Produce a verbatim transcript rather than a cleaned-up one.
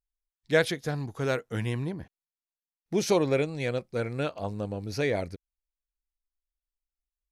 Gerçekten bu kadar önemli mi? Bu soruların yanıtlarını anlamamıza yardım